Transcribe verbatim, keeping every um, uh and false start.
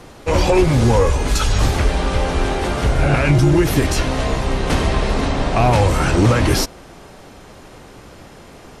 A homeworld. And with it, our legacy.